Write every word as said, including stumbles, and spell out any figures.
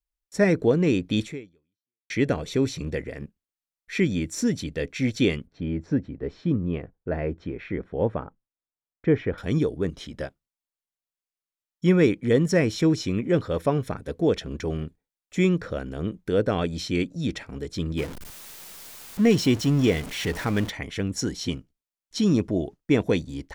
在国内的确有指导修行的人，是以自己的知见及自己的信念来解释佛法，这是很有问题的。因为人在修行任何方法的过程中，均可能得到一些异常的经验，那些经验使他们产生自信，进一步便会以